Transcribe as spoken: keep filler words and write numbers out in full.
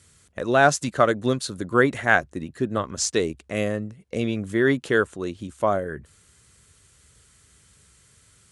At last he caught a glimpse of the great hat that he could not mistake, and, aiming very carefully, he fired.